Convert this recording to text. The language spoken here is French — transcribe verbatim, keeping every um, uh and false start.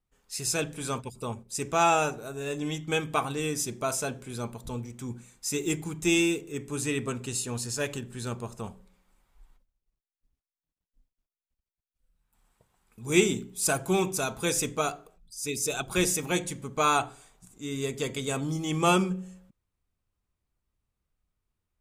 C'est ça le plus important. C'est pas, à la limite, même parler, c'est pas ça le plus important du tout. C'est écouter et poser les bonnes questions. C'est ça qui est le plus important. Oui, ça compte. ça, Après, c'est pas, c'est, c'est- après, c'est vrai que tu peux pas, il y a, il y a- il y a un minimum.